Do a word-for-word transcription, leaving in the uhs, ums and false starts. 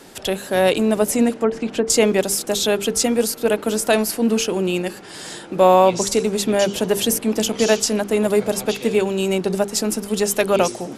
Innowacyjnych polskich przedsiębiorstw, też przedsiębiorstw, które korzystają z funduszy unijnych, bo, bo chcielibyśmy przede wszystkim też opierać się na tej nowej perspektywie unijnej do dwa tysiące dwudziestego roku.